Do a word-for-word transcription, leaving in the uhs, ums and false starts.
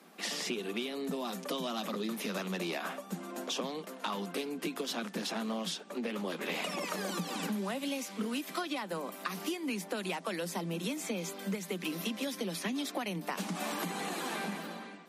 sirviendo a toda la provincia de Almería. Son auténticos artesanos del mueble. Muebles Ruiz Collado, haciendo historia con los almerienses desde principios de los años cuarenta.